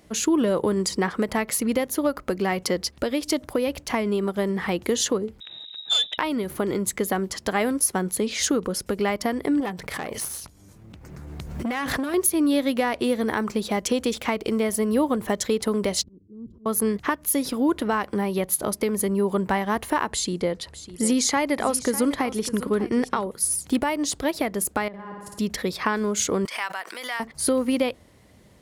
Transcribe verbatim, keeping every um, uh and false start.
Schule und nachmittags wieder zurück begleitet, berichtet Projektteilnehmerin Heike Schull. Eine von insgesamt dreiundzwanzig Schulbusbegleitern im Landkreis. Nach neunzehnjähriger ehrenamtlicher Tätigkeit in der Seniorenvertretung des hat sich Ruth Wagner jetzt aus dem Seniorenbeirat verabschiedet. Sie scheidet aus gesundheitlichen Gründen aus. Die beiden Sprecher des Beirats, Dietrich Hanusch und Herbert Miller, sowie der